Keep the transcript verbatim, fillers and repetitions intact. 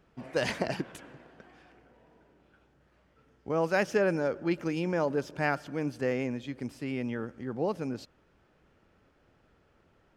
that. Well, as I said in the weekly email this past Wednesday, and as you can see in your, your bulletin this